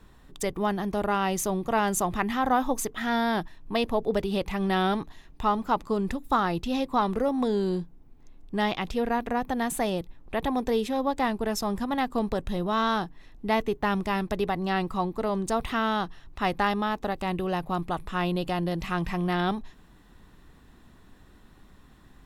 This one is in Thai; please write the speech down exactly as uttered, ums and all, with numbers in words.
เจ็ดวันอันตรายสงกรานต์สองพันห้าร้อยหกสิบห้าไม่พบอุบัติเหตุทางน้ำพร้อมขอบคุณทุกฝ่ายที่ให้ความร่วมมือนายอธิรัตน์ รัตนเศรษฐ์รัฐมนตรีช่วยว่าการกระทรวงคมนาคมเปิดเผยว่าได้ติดตามการปฏิบัติงานของกรมเจ้าท่าภายใต้มาตรการดูแลความปลอดภัยในการเดินทางทางน้ำ